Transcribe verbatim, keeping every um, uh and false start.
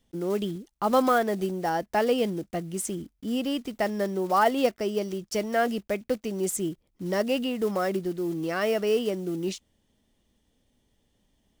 ನೋಡಿ ಅವಮಾನದಿಂದ ತಲೆಯನ್ನು ತಗ್ಗಿಸಿ, ಈ ರೀತಿ ತನ್ನನ್ನು ವಾಲಿಯ ಕೈಯಲ್ಲಿ ಚೆನ್ನಾಗಿ ಪೆಟ್ಟು ತಿನ್ನಿಸಿ ನಗೆಗೀಡು ಮಾಡಿದುದು ನ್ಯಾಯವೇ ಎಂದು ನಿಷ್ಠೂರವಾಗಿ